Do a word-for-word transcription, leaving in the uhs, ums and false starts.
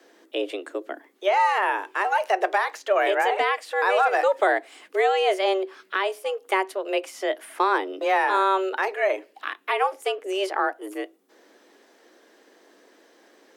Agent Cooper. Yeah, I like that. The backstory, it's right? It's a backstory of Agent Cooper. Really is. And I think that's what makes it fun. Yeah, um, I agree. I, I don't think these are... The,